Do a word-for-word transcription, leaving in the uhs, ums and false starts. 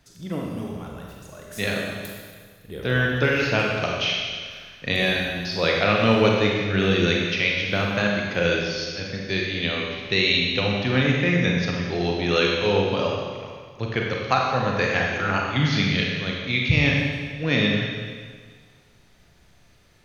You don't know what my life is like. So. Yeah. Yep. They're they're just out of touch. And like I don't know what they can really like change about that, because I think that, you know, if they don't do anything, then some people will be like, oh well, look at the platform that they have, they're not using it. Like, you can't win